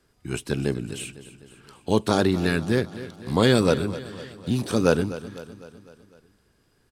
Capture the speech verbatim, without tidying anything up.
gösterilebilir. O tarihlerde Mayaların, İnkaların